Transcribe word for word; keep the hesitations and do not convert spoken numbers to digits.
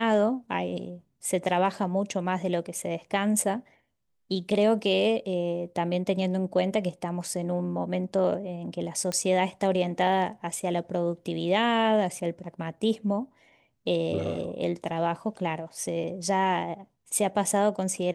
hay- se trabaja mucho más de lo que se descansa y creo que eh, también teniendo en cuenta que estamos en un momento en que la sociedad está orientada hacia la productividad, hacia el pragmatismo, eh, Claro. el trabajo, claro, se, ya se ha pasado a considerar